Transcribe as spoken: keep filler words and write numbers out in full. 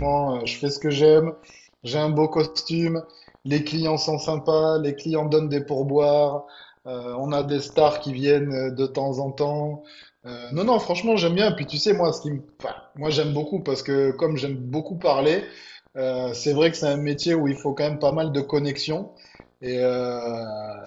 Euh, Je fais ce que j'aime, j'ai un beau costume, les clients sont sympas, les clients donnent des pourboires, euh, on a des stars qui viennent euh, de temps en temps. Euh, non, non, franchement, j'aime bien. Puis tu sais, moi, ce qui me... enfin, moi, j'aime beaucoup parce que comme j'aime beaucoup parler, euh, c'est vrai que c'est un métier où il faut quand même pas mal de connexion. Et, euh,